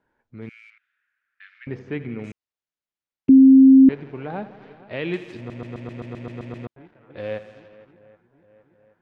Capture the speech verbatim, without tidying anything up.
من من السجن والحاجات دي كلها، قالت ان